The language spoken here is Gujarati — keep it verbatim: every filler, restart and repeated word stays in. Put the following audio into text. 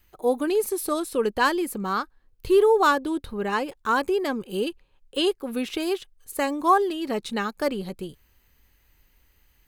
ઓગણીસસો સુડતાલીસમાં થિરુવાદુથુરાઈ આદીનમ્એ એક વિશેષ સેંગોલની રચના કરી હતી.